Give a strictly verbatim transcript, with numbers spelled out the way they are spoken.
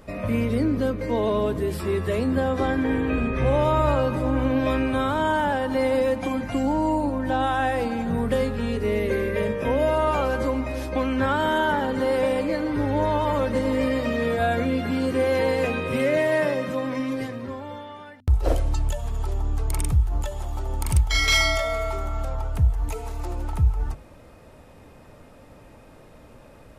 பிரிந்த போது சிதைந்தவன் போதும் மன்னாலே தூள் தூளாய் உடைகிறேன் போதும் உன்னாலே என்னோடு அழுகிறேன் ஏதும்